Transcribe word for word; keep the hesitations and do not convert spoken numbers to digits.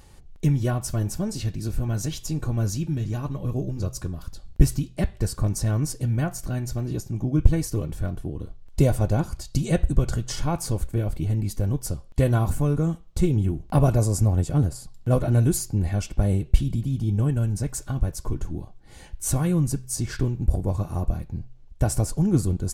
Im Jahr zweiundzwanzig hat diese Firma sechzehn Komma sieben Milliarden Euro Umsatz gemacht, bis die App des Konzerns im März dreiundzwanzig aus dem Google Play Store entfernt wurde. Der Verdacht, die App überträgt Schadsoftware auf die Handys der Nutzer. Der Nachfolger Temu. Aber das ist noch nicht alles. Laut Analysten herrscht bei P D D die neun neun sechs Arbeitskultur. zweiundsiebzig Stunden pro Woche arbeiten. Dass das ungesund ist,